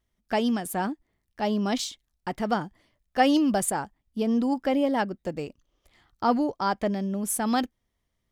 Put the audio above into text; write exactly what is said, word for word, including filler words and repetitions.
ಕೈಮಸ, ಕೈಮಶ್ ಅಥವಾ ಕೈಂಬಸ ಎಂದೂ ಕರೆಯಲಾಗುತ್ತದೆ, ಅವು ಆತನನ್ನು ಸಮರ್ಥ್